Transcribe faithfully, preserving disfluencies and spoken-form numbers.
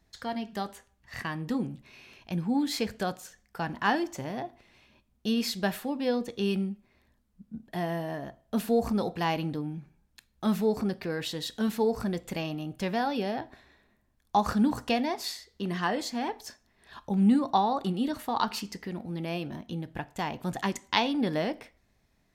kan ik dat gaan doen? En hoe zich dat kan uiten, is bijvoorbeeld in uh, een volgende opleiding doen. Een volgende cursus, een volgende training. Terwijl je al genoeg kennis in huis hebt om nu al in ieder geval actie te kunnen ondernemen in de praktijk. Want uiteindelijk